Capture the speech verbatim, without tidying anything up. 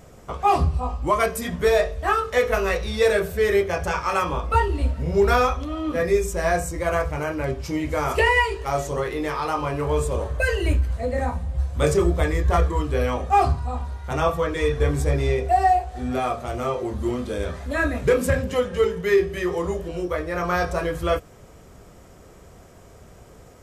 wakati bɛɛ e kan ka I yɛrɛ feere ka taa Ala ma munna yani saya sigara kana na cun I kan k'a sɔrɔ I ni Ala ma ɲɔgɔn sɔrɔ parce que kan'i ta don janya kana fɔ ne ye denmisɛnnin ye la kana o don janya denmisɛnnin joli joli bɛ bi olu kun b'u ka ɲɛnamaya ta ni fila